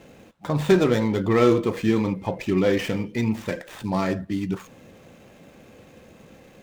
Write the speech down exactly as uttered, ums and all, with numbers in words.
Considering the growth of human population, insects might be the